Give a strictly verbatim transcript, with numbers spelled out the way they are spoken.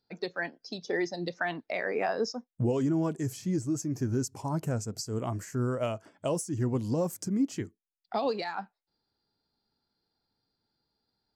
like different teachers in different areas. Well, you know what? If she is listening to this podcast episode, I'm sure uh, Elsie here would love to meet you. Oh, yeah.